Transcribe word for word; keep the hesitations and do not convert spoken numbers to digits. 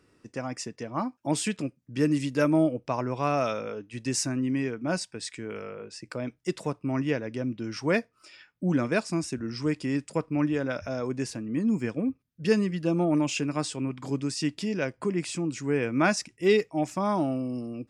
et cetera, et cetera. Ensuite, on, bien évidemment, on parlera euh, du dessin animé euh, Mass, parce que euh, c'est quand même étroitement lié à la gamme de jouets, ou l'inverse, hein, c'est le jouet qui est étroitement lié à la, à, au dessin animé, nous verrons. Bien évidemment, on enchaînera sur notre gros dossier qui est la collection de jouets Mask. Et enfin, on